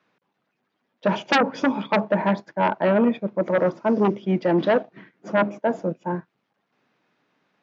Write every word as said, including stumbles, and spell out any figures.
Жалцаа өгсөн хорхоотой хайрцаг аяганы шуургуулгаар санд үед хийж амжаад суудалтаа суулаа.